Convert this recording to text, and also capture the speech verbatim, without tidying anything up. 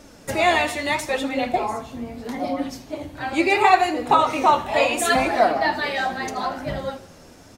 Spanish, your next fish will be named Pace. You can have it called, be called Pacemaker. That my, uh, my mom's gonna look